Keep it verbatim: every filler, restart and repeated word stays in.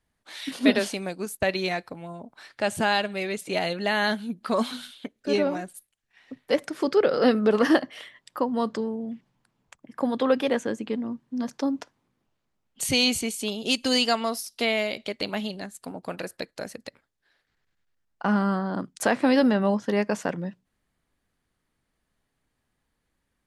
pero sí me gustaría como casarme vestida de blanco y Pero demás. es tu futuro, en verdad. Como tú, es como tú lo quieres, así que no, no es tonto. Sí, sí, sí. Y tú digamos qué, qué te imaginas como con respecto a ese tema. Ah, sabes que a mí también me gustaría casarme.